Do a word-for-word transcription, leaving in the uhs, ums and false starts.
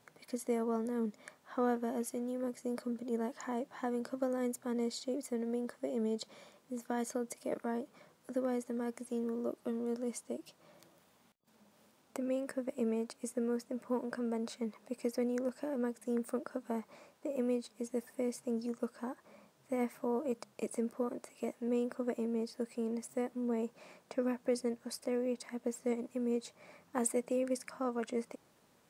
because they are well known. However, as a new magazine company like Hype, having cover lines, banners, shapes and a main cover image is vital to get right, otherwise the magazine will look unrealistic. The main cover image is the most important convention, because when you look at a magazine front cover, the image is the first thing you look at. Therefore, it, it's important to get the main cover image looking in a certain way to represent or stereotype a certain image. As the theorist Carl Rogers